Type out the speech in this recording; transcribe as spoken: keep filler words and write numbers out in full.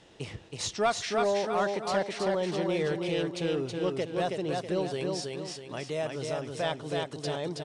A structural, structural architectural, architectural engineer, engineer came to look at look Bethany's, at Bethany's buildings. buildings. My dad My was dad on the faculty at the time.